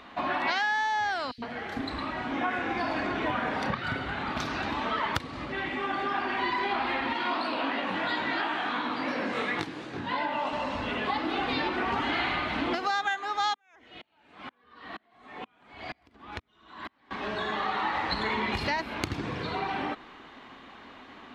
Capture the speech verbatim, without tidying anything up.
Oh! Move over, move over! Steph.